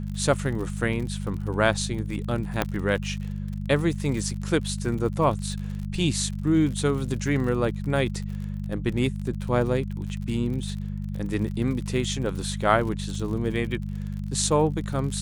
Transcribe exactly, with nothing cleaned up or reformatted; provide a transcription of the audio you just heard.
suffering refrains from harassing the unhappy wretch. Everything is eclipsed in the thoughts. Peace broods over the dreamer like night, and beneath the twilight which beams, and in imitation of the sky which is illuminated, the soul becomes